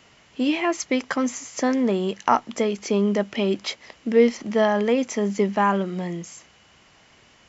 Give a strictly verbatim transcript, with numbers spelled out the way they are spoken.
He has been consistently updating the page with the latest developments.